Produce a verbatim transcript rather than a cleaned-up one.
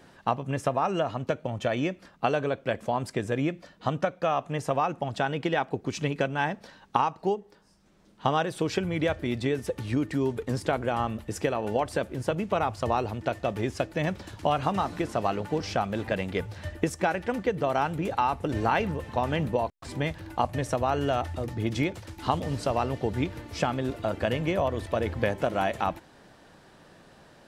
आप अपने सवाल हम तक पहुंचाइए अलग अलग प्लेटफॉर्म्स के ज़रिए। हम तक का अपने सवाल पहुंचाने के लिए आपको कुछ नहीं करना है, आपको हमारे social media pages, YouTube, Instagram, इसके अलावा व्हाट्सएप, इन सभी पर आप सवाल हम तक का भेज सकते हैं और हम आपके सवालों को शामिल करेंगे। इस कार्यक्रम के दौरान भी आप लाइव कमेंट बॉक्स में अपने सवाल भेजिए, हम उन सवालों को भी शामिल करेंगे और उस पर एक बेहतर राय आप